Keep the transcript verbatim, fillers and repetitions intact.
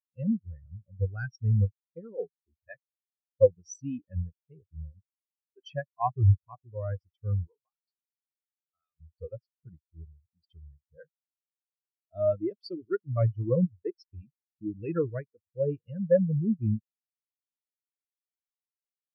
anagram of the last name of Karel Čapek, spelled the C and the K at the end, the Czech author who popularized the term robot. Um, so that's pretty cool Easter egg there. Uh, the episode was written by Jerome Bixby, who would later write the play and then the movie